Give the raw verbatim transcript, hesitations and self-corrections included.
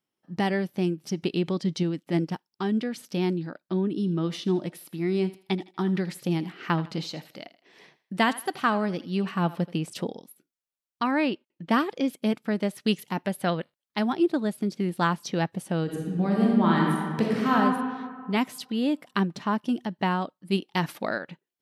better thing to be able to do than to understand your own emotional experience and understand how to shift it. That's the power that you have with these tools. All right, that is it for this week's episode. I want you to listen to these last two episodes more than once because next week I'm talking about the F word.